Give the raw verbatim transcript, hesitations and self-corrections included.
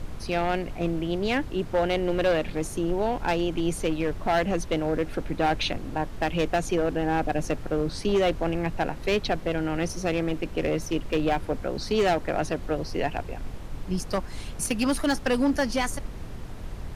en línea y pone el número del recibo, ahí dice your card has been ordered for production, la tarjeta ha sido ordenada para ser producida y ponen hasta la fecha, pero no necesariamente quiere decir que ya fue producida o que va a ser producida rápidamente. Listo, seguimos con las preguntas. Ya se